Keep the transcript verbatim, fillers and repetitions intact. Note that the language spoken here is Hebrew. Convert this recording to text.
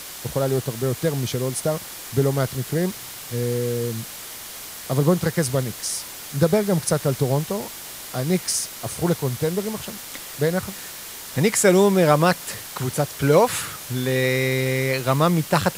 יכולה להיות הרבה יותר משל אולסטאר, בלא מעט מקרים. אבל בואו נתרכז בניקס. נדבר גם קצת על טורונטו. הניקס הפכו לקונטנדרים עכשיו, בעיניך? הניקס עלו מרמת קבוצת פלייאוף לרמה מתחת